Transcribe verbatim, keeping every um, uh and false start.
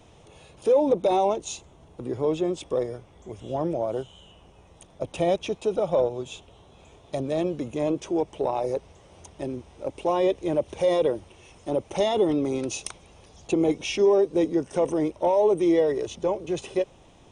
Fill the balance of your hose end sprayer with warm water, attach it to the hose, and then begin to apply it, and apply it in a pattern. And a pattern means to make sure that you're covering all of the areas. Don't just hit